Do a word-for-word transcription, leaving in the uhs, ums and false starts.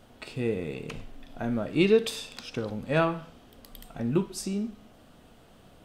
Okay, einmal Edit, Steuerung R, ein Loop ziehen.